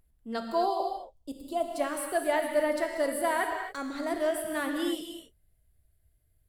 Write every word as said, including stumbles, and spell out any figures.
नको, इतक्या जास्त व्याजदराच्या कर्जात आम्हाला रस नाही.